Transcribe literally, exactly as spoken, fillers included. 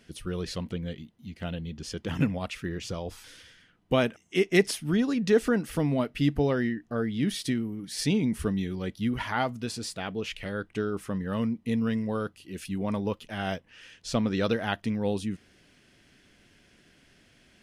It's really something that you kind of need to sit down and watch for yourself. But it, it's really different from what people are are used to seeing from you. Like, you have this established character from your own in-ring work. If you want to look at some of the other acting roles you've